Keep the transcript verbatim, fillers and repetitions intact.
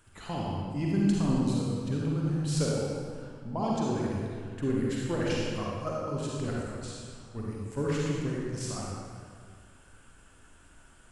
calm, even tones of the gentleman himself, modulated to an expression of utmost deference, were the first to break the silence.